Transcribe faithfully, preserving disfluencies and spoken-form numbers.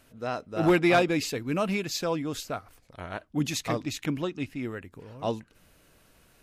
that, that we're the I, A B C. We're not here to sell your stuff. All right. We just keep I'll, this completely theoretical. Right? I'll